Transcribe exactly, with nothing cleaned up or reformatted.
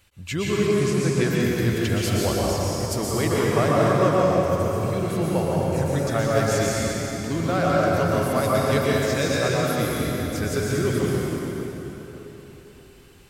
Jewelry isn't a gift you give just once. It's a way to remind your loved one of a beautiful moment every time they see you. Blue Nile can help you find the gift that says how you feel. It says it beautifully.